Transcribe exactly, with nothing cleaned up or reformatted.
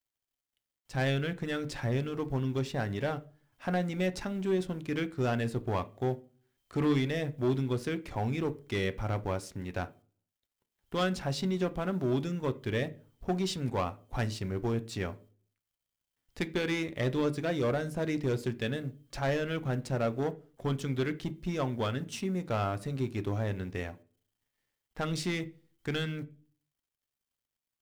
자연을 그냥 자연으로 보는 것이 아니라 하나님의 창조의 손길을 그 안에서 보았고 그로 인해 모든 것을 경이롭게 바라보았습니다. 또한 자신이 접하는 모든 것들에 호기심과 관심을 보였지요. 특별히 에드워즈가 열한 살이 되었을 때는 자연을 관찰하고 곤충들을 깊이 연구하는 취미가 생기기도 하였는데요. 당시 그는